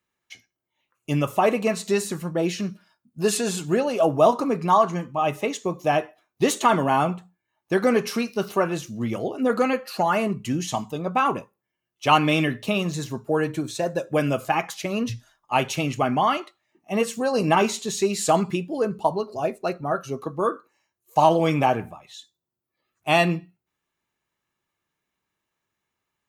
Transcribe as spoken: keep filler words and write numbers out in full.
In the fight against disinformation, this is really a welcome acknowledgement by Facebook that this time around, they're going to treat the threat as real and they're going to try and do something about it. John Maynard Keynes is reported to have said that when the facts change, I change my mind. And it's really nice to see some people in public life, like Mark Zuckerberg, following that advice. And